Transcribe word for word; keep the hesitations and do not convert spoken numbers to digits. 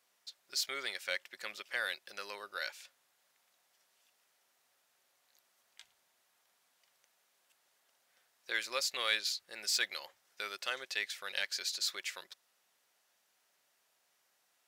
The smoothing effect becomes apparent in the lower graph. There is less noise in the signal, though the time it takes for an axis to switch from